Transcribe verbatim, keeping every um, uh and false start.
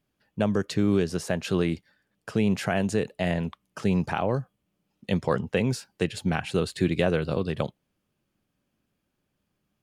Number two is essentially clean transit and clean power. Important things. They just mash those two together, though. They don't